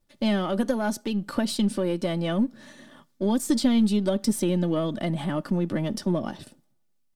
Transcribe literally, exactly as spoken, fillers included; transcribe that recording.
Now, I've got the last big question for you, Danielle. What's the change you'd like to see in the world and how can we bring it to life?